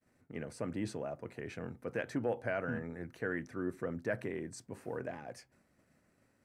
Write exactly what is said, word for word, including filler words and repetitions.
you know, some diesel application. But that two-bolt pattern mm. had carried through from decades before that.